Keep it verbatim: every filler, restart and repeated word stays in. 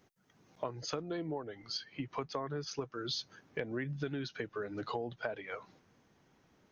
On Sunday mornings he puts on his slippers and reads the newspaper in the cold patio.